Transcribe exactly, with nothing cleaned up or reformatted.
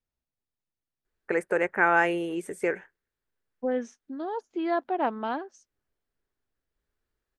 Que la historia acaba ahí y se cierra. Pues no, sí da para más.